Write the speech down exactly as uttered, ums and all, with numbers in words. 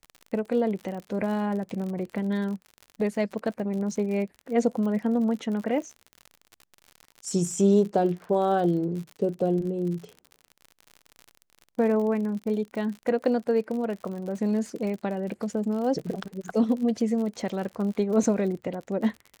Creo que la literatura latinoamericana de esa época también nos sigue, eso, como dejando mucho, ¿no crees? Sí, sí, tal cual, totalmente. Pero bueno, Angélica, creo que no te di como recomendaciones eh, para ver cosas nuevas, pero me gustó muchísimo charlar contigo sobre literatura.